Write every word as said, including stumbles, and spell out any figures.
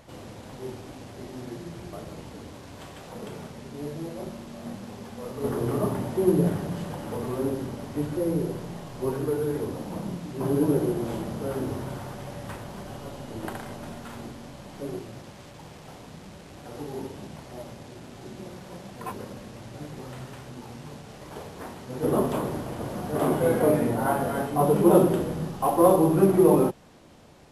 আপনারা বুঝলেন কিভাবে?